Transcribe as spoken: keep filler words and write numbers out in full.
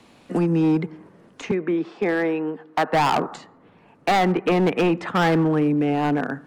we need to be hearing about, and in a timely manner.